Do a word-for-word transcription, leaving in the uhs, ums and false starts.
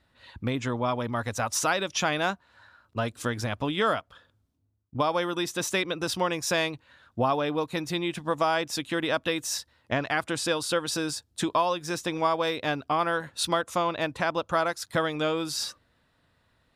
major Huawei markets outside of China, like, for example, Europe. Huawei released a statement this morning saying Huawei will continue to provide security updates and after-sales services to all existing Huawei and Honor smartphone and tablet products, covering those